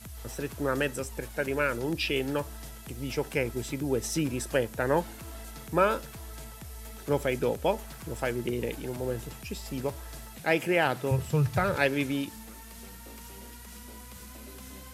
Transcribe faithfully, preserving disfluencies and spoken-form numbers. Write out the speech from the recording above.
una, stretta, una mezza stretta di mano, un cenno, che dice ok, questi due si rispettano, ma lo fai dopo, lo fai vedere in un momento successivo. Hai creato soltanto, avevi